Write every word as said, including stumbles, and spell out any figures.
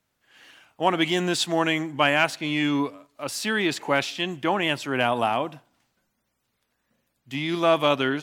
I want to begin this morning by asking you a serious question. Don't answer it out loud. Do you love others